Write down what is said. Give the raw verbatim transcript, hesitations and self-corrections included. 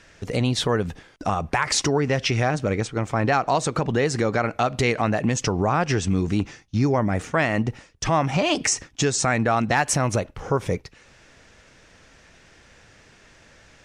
with any sort of uh, backstory that she has, but I guess we're going to find out. Also, a couple days ago, got an update on that Mister Rogers movie, You Are My Friend. Tom Hanks just signed on. That sounds like perfect